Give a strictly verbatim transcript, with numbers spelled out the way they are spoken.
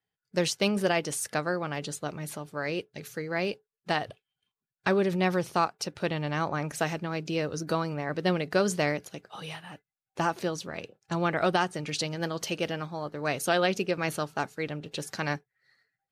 there's things that I discover when I just let myself write, like free write, that I would have never thought to put in an outline because I had no idea it was going there. But then when it goes there, it's like, oh yeah, that that feels right. I wonder, oh, that's interesting. And then I'll take it in a whole other way. So I like to give myself that freedom to just kind of